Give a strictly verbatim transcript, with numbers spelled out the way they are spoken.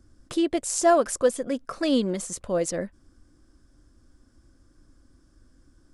Keep it so exquisitely clean, Missus Poyser.